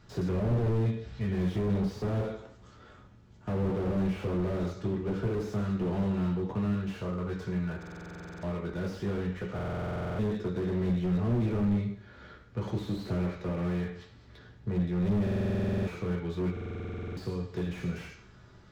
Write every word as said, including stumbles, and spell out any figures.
صدا داره، انرژی مثبت هواداران انشالله از دور بفرستن، دعامونم بکنن، انشالله بتونیم ما رو به دست بیاریم که قرار تا دل میلیون ها ایرانی به خصوص طرفدارای میلیونی شوی بزرگ دلشونش